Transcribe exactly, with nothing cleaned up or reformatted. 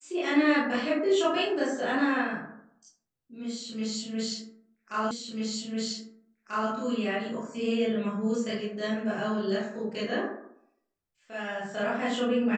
بُصّي، أنا باحب الshopping بس أنا مش مش مش على مش مش مش على طول يعني، أختي هي اللي مهووسة جدًا بقى واللَّف وكده، فالصراحة الshopping